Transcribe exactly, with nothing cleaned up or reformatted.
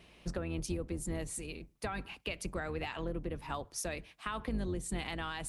going into your business, you don't get to grow without a little bit of help. So how can the listener and I